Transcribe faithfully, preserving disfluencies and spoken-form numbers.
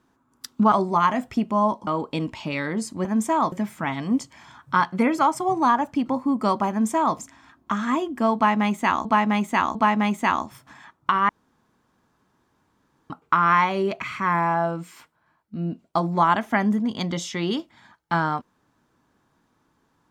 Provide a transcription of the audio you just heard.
While a lot of people go in pairs with themselves, with a friend, uh, there's also a lot of people who go by themselves. I go by myself, by myself, by myself. I, I have a lot of friends in the industry. Um,